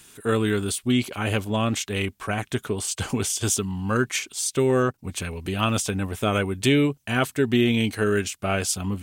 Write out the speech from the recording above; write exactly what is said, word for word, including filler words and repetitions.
earlier this week, I have launched a Practical Stoicism merch store, which I will be honest, I never thought I would do, after being encouraged by some of